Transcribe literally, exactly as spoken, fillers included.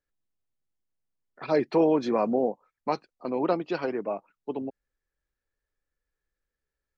はい、当時はもう、ま、あの、裏道入れば子供